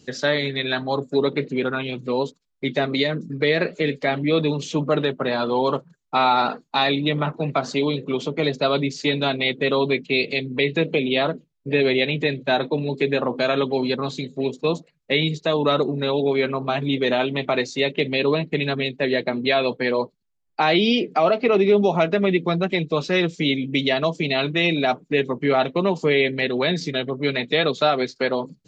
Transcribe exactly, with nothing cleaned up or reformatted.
esa en el amor puro que tuvieron ellos dos y también ver el cambio de un superdepredador a, a alguien más compasivo, incluso que le estaba diciendo a Nétero de que en vez de pelear deberían intentar como que derrocar a los gobiernos injustos e instaurar un nuevo gobierno más liberal. Me parecía que Meruem genuinamente había cambiado, pero ahí, ahora que lo digo en voz alta, me di cuenta que entonces el fi- villano final de la, del propio arco no fue Meruem, sino el propio Netero, ¿sabes? Pero